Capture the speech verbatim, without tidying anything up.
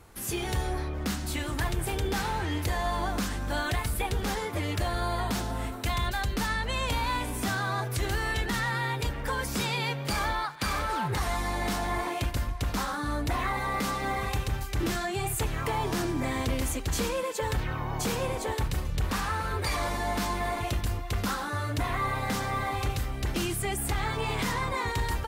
주황색 노을도 보라색 물들고 까만 밤 위에서 둘만 있고 싶어. All night, all night. 너의 색깔로 나를 색칠해줘, 칠해줘. All night, all night. 이 세상에 하나